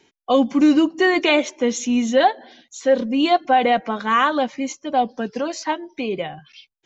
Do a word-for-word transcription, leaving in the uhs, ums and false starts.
El producte d'aquesta cisa servia per a pagar la festa del patró Sant Pere.